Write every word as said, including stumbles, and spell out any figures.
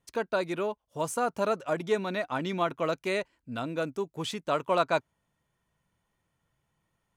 ಅಚ್ಕಟ್ಟಾಗಿರೋ ಹೊಸಾ ಥರದ್ ಅಡ್ಗೆಮನೆ ಅಣಿ ಮಾಡ್ಕೊಳಕ್ಕೆ ನಂಗಂತೂ ಖುಷಿ ತಡ್ಕೊಳಕ್ಕಾಗ್ತಿಲ್ಲ.